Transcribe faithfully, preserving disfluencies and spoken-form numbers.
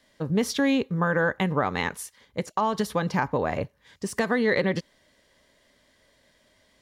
of mystery, murder, and romance. It's all just one tap away. Discover your inner